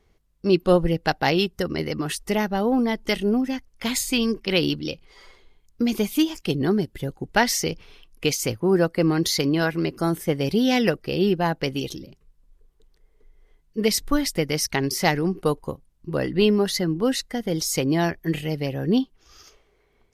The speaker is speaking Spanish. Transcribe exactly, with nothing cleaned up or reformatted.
Mi pobre papaíto me demostraba una ternura casi increíble. Me decía que no me preocupase, que seguro que Monseñor me concedería lo que iba a pedirle. Después de descansar un poco, volvimos en busca del señor Reverony.